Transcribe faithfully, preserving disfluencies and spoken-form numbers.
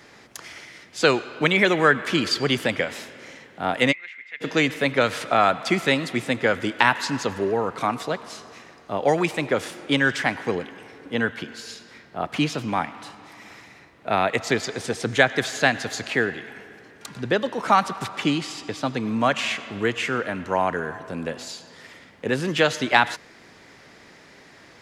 So when you hear the word peace, what do you think of? Uh, in English, we typically think of uh, two things. We think of the absence of war or conflict, uh, or we think of inner tranquility, inner peace, uh, peace of mind. Uh, it's, a, it's a subjective sense of security. The biblical concept of peace is something much richer and broader than this. It isn't just the absence